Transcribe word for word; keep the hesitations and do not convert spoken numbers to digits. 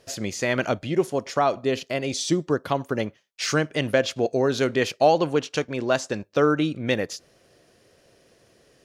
sesame salmon, a beautiful trout dish, and a super comforting shrimp and vegetable orzo dish, all of which took me less than thirty minutes.